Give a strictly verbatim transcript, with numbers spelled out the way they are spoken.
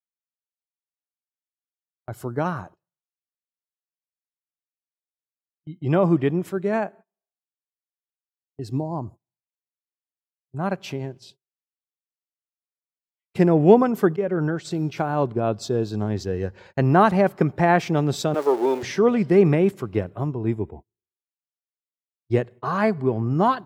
I forgot. You know who didn't forget? His mom. Not a chance. Can a woman forget her nursing child, God says in Isaiah, and not have compassion on the son of her womb? Surely they may forget. Unbelievable. Yet I will not